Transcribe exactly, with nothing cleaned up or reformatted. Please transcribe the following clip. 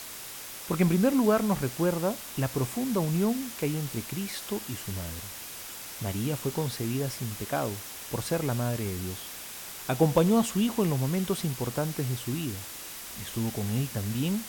Porque en primer lugar nos recuerda la profunda unión que hay entre Cristo y su madre. María fue concebida sin pecado, por ser la madre de Dios. Acompañó a su hijo en los momentos importantes de su vida. Estuvo con él también